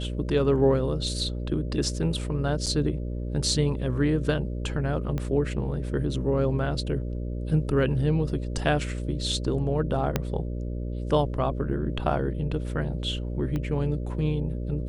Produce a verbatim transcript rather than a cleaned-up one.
with the other royalists to a distance from that city, and seeing every event turn out unfortunately for his royal master, and threaten him with a catastrophe still more direful, he thought proper to retire into France, where he joined the Queen and